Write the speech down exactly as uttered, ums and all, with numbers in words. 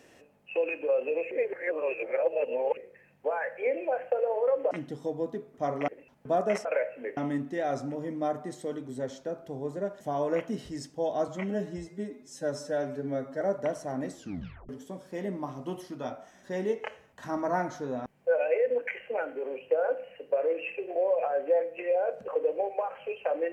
سال دو هزار و سه ابراز آمد و این مسئله را انتخابات پارلمان بعد از رسمی از ماه مارت سال گذشته تا حاضر فعالیت حزب‌ها از جمله حزب سوسیال دموکرات در صحنه ترکستان خیلی محدود شده، خیلی کمرنگ شده. این قسمت درست است برای اینکه ما از یک جهت خودمون مخصوص همین